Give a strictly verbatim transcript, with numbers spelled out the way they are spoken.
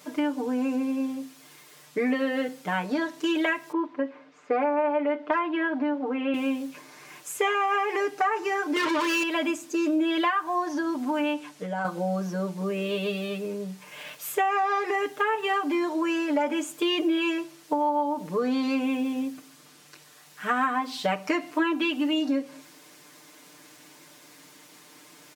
de rouet. Le tailleur qui la coupe, c'est le tailleur de rouet. C'est le tailleur de rouet, la destinée, la rose au bouet, la rose au bouet. C'est le tailleur du rouet, la destinée au bouet. À chaque point d'aiguille,